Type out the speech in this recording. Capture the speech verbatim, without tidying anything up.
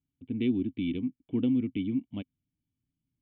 ത്തിൻ്റെ ഒരു തീരം കുടമുരുട്ടിയും